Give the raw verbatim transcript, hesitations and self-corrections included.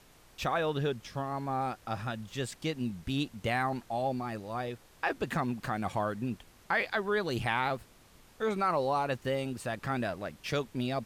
childhood trauma, uh, just getting beat down all my life, I've become kind of hardened. I, I really have. There's not a lot of things that kind of like choke me up